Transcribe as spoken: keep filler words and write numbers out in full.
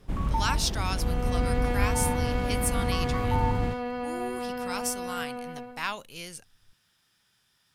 The last straw is when Clover crassly hits on Adrian. Ooh, he crossed the line, and the bout is